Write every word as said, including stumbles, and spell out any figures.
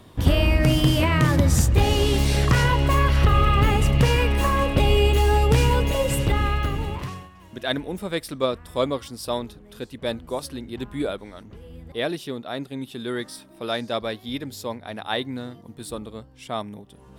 Mit einem unverwechselbar träumerischen Sound tritt die Band Gosling ihr Debütalbum an. Ehrliche und eindringliche Lyrics verleihen dabei jedem Song eine eigene und besondere Charmnote.